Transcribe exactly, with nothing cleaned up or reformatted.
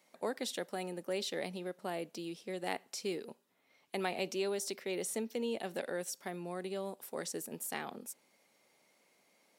orchestra playing in the glacier, and he replied, "Do you hear that too?" And my idea was to create a symphony of the Earth's primordial forces and sounds.